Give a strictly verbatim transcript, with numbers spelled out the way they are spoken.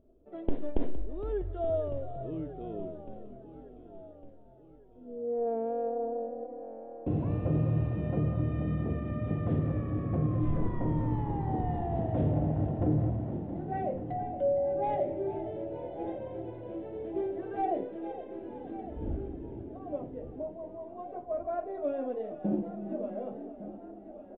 उल्टो उल्टो बर्बादै भयो भने के भयो